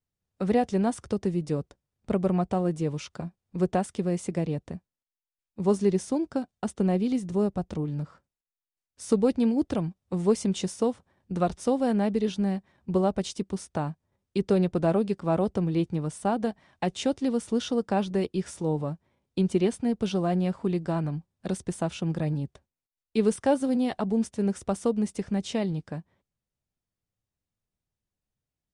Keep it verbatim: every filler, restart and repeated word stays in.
«Вряд ли нас кто-то ведет», – пробормотала девушка, вытаскивая сигареты. Возле рисунка остановились двое патрульных. Субботним утром в восемь часов Дворцовая набережная была почти пуста, и Тоня по дороге к воротам летнего сада отчетливо слышала каждое их слово, интересные пожелания хулиганам, расписавшим гранит, и высказывания об умственных способностях начальника,